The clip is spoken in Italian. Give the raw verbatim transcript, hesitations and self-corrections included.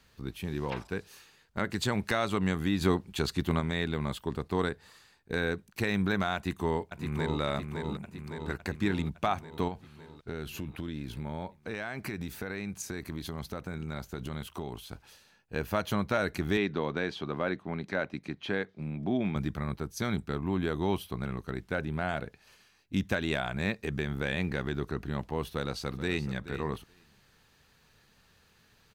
decine di volte, anche c'è un caso, a mio avviso, ci ha scritto una mail un ascoltatore eh, che è emblematico nella, nel, nel, per capire l'impatto eh, sul turismo e anche le differenze che vi sono state nella stagione scorsa. Eh, faccio notare che vedo adesso da vari comunicati che c'è un boom di prenotazioni per luglio e agosto nelle località di mare italiane, e ben venga, vedo che al primo posto è la Sardegna, per ora